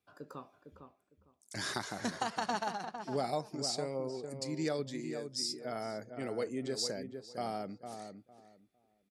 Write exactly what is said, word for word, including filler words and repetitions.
Good call. Good call. Good call. well, well, so, so D D L G, D D L G is, uh, you know, what you just said. Um, um,